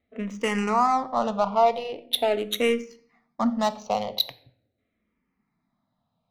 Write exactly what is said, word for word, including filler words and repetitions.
Stan Laurel, Oliver Hardy, Charlie Chase und Mack Sennett.